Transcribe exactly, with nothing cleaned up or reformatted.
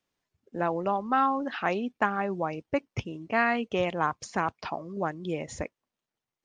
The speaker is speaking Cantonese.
流浪貓喺大圍碧田街嘅垃圾桶搵野食